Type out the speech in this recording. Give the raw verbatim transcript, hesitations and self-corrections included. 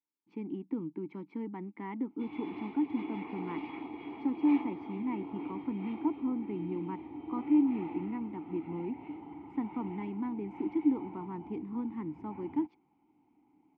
Trên ý tưởng từ trò chơi bắn cá được ưa chuộng trong các trung tâm thương mại, trò chơi giải trí này thì có phần nâng cấp hơn về nhiều mặt, có thêm nhiều tính năng đặc biệt mới. Sản phẩm này mang đến sự chất lượng và hoàn thiện hơn hẳn so với các